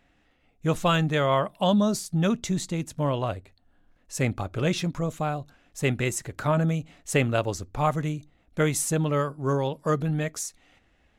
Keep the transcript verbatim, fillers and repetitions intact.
you'll find there are almost no two states more alike. Same population profile, same basic economy, same levels of poverty, very similar rural-urban mix.